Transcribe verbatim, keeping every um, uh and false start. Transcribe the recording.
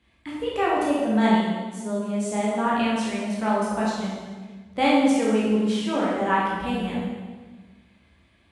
I think I will take the money, Sylvia said, not answering Estralla's question. Then Mister Waite will be sure that I can pay him.